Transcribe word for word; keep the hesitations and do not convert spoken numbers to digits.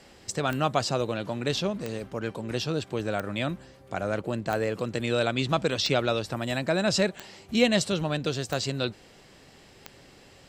Esteban no ha pasado con el Congreso, eh, por el Congreso después de la reunión para dar cuenta del contenido de la misma, pero sí ha hablado esta mañana en Cadena SER y en estos momentos está siendo el